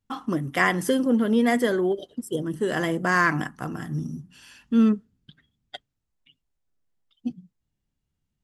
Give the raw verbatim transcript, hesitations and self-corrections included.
เหมือนกันซึ่งคุณโทนี่น่าจะรู้ว่าเสียงมันคืออะไรบ้างอะประมาณนี้อืม